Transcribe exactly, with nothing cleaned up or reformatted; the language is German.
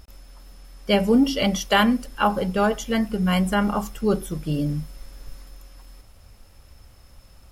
Der Wunsch entstand, auch in Deutschland gemeinsam auf Tour zu gehen.